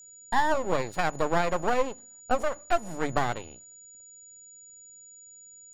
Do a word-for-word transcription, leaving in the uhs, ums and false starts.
always have the right of way over everybody.